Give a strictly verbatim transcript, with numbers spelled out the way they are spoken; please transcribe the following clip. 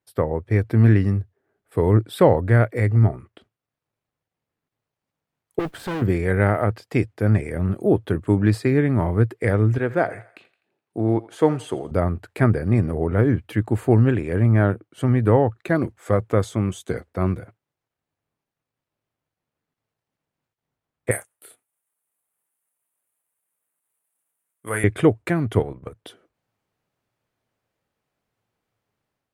Stav Peter Melin för Saga Egmont. Observera att titeln är en återpublicering av ett äldre verk och som sådant kan den innehålla uttryck och formuleringar som idag kan uppfattas som stötande. ett. Vad är klockan, Talbot?